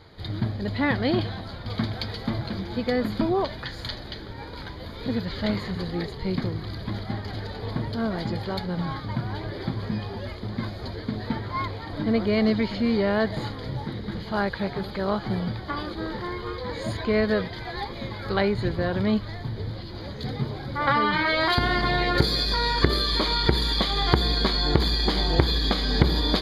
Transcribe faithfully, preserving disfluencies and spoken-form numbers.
And apparently he goes for walks. Look at the faces of these people. Oh, I just love them. And again, every few yards the firecrackers go off and scare the blazes out of me.